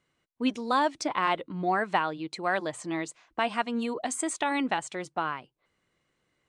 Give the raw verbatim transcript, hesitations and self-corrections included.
We'd love to add more value to our listeners by having you assist our investors buy.